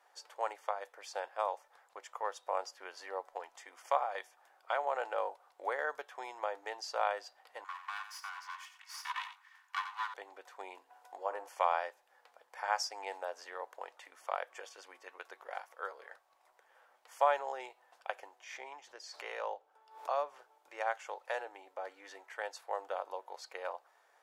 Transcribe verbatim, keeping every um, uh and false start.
is twenty-five percent health, which corresponds to a zero point two five. I want to know where between my min size and my max size I should be sitting by warping between one and five by passing in that zero point two five, just as we did with the graph earlier. Finally, I can change the scale of the actual enemy by using transform.localScale